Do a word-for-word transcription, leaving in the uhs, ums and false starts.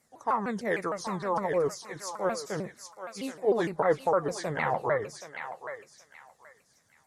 Commentators and journalists expressed an equally bipartisan outrage.